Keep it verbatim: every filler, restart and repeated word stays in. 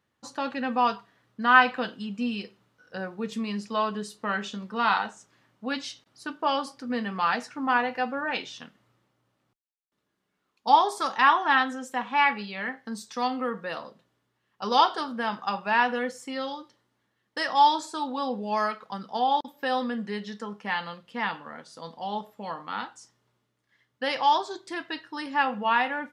was talking about Nikon E D, uh, which means low dispersion glass, which is supposed to minimize chromatic aberration. Also, L lenses are heavier and stronger build. A lot of them are weather sealed. They also will work on all film and digital Canon cameras on all formats. They also typically have wider